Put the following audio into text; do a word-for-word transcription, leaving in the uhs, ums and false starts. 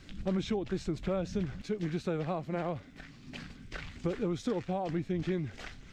I'm a short distance person. It took me just over half an hour, but there was still a part of me thinking,